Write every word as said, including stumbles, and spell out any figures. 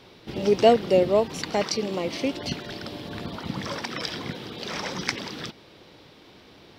without the rocks cutting my feet.